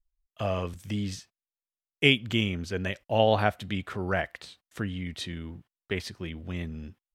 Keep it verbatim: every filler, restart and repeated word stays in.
of these eight games, and they all have to be correct for you to basically win